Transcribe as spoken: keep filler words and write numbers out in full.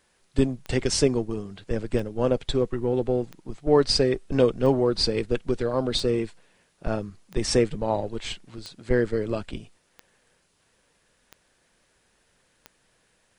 didn't take a single wound. They have, again, a one-up, two-up rerollable with ward save. No, no ward save, but with their armor save, um, they saved them all, which was very, very lucky.